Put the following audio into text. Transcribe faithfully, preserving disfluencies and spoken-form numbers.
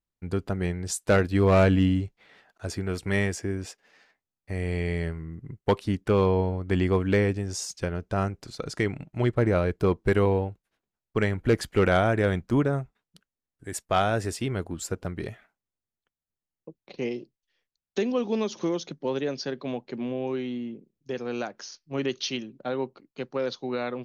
también Stardew Valley hace unos meses, eh, un poquito de League of Legends, ya no tanto, sabes que muy variado de todo, pero por ejemplo explorar y aventura, espadas y así me gusta también. Ok. Tengo algunos juegos que podrían ser como que muy de relax, muy de chill, algo que que puedes jugar un